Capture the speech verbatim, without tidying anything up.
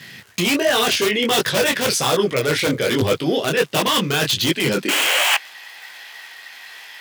ટીમે આ શ્રેણીમાં ખરેખર સારું પ્રદર્શન કર્યું હતું અને તમામ મેચ જીતી હતી.